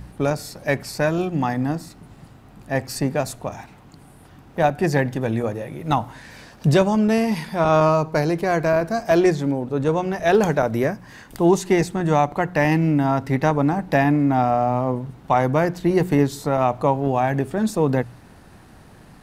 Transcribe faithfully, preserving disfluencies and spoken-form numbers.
Plus x L minus x सी का square, ये आपकी z की वैल्यू आ जाएगी। नाउ जब हमने आ, पहले क्या हटाया था, L इज़ रिमूव, तो जब हमने L हटा दिया तो उस केस में जो आपका टेन थीटा बना, टेन पाई बाय थ्री, ये फेस आपका वो आया डिफरेंस, सो दैट